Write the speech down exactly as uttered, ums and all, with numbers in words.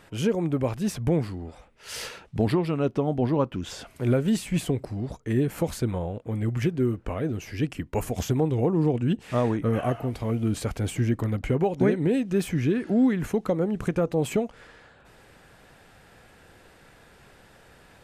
Jérôme Debardis, bonjour. Bonjour Jonathan, bonjour à tous. La vie suit son cours et forcément, on est obligé de parler d'un sujet qui n'est pas forcément drôle aujourd'hui, ah oui. euh, à contrario de certains sujets qu'on a pu aborder, oui. mais des sujets où il faut quand même y prêter attention.